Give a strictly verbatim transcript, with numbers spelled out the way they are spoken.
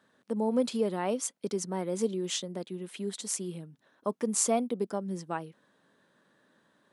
The moment he arrives, it is my resolution that you refuse to see him or consent to become his wife.